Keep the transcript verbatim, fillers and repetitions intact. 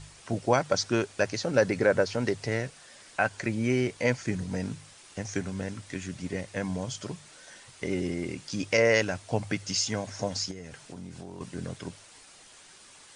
Pourquoi? Parce que la question de la dégradation des terres a créé un phénomène, un phénomène que je dirais un monstre, et qui est la compétition foncière au niveau de notre